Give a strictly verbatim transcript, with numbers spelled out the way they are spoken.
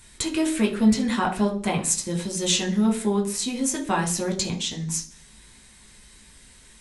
To give frequent and heartfelt thanks to the physician who affords you his advice or attentions.